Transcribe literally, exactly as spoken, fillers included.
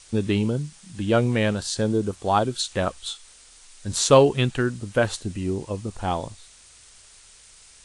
The demon, the young man ascended a flight of steps, and so entered the vestibule of the palace.